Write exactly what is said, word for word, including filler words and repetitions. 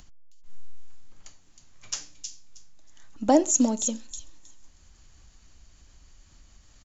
бен смоки